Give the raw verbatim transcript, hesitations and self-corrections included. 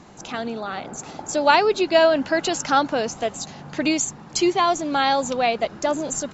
county lines. So why would you go and purchase compost that's produced two thousand miles away that doesn't support